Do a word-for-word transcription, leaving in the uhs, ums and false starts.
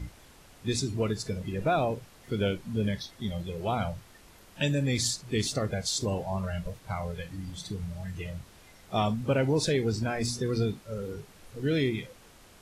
this is what it's going to be about for the, the next, you know, little while. And then they they start that slow on-ramp of power that you're used to in the morning game. Um, but I will say it was nice. There was a, a, a really